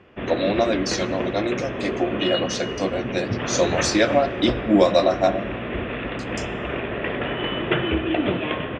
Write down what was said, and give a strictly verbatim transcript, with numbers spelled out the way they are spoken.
como una división orgánica que cubría los sectores de Somosierra y Guadalajara.